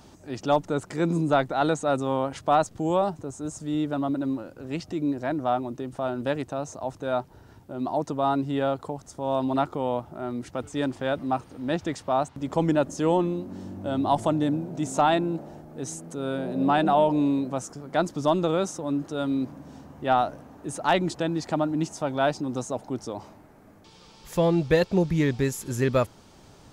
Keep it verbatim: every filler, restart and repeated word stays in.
Ich glaube, das Grinsen sagt alles, also Spaß pur. Das ist wie wenn man mit einem richtigen Rennwagen, und in dem Fall ein Veritas, auf der ähm, Autobahn hier kurz vor Monaco ähm, spazieren fährt. Macht mächtig Spaß. Die Kombination ähm, auch von dem Design ist äh, in meinen Augen was ganz Besonderes und ähm, ja, ist eigenständig, kann man mit nichts vergleichen und das ist auch gut so. Von Batmobil bis Silber